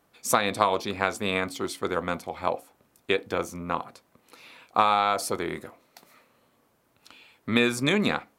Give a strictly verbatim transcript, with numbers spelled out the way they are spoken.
Scientology has the answers for their mental health. It does not. Uh, so there you go. Miz Nunya,